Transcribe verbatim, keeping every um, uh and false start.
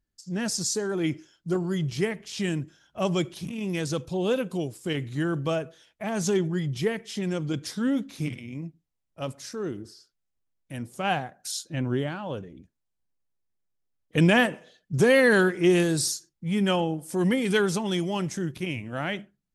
necessarily the rejection of a king as a political figure, but as a rejection of the true king of truth and facts and reality. And that there is, you know, for me, there's only one true king, right?